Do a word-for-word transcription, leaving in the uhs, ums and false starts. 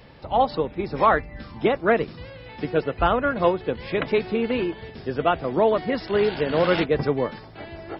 It's also a piece of art. Get ready, because the founder and host of Chip Tape T V is about to roll up his sleeves in order to get to work.